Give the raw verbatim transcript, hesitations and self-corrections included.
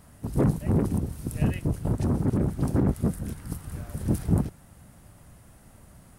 Hey, Eddie. Yeah.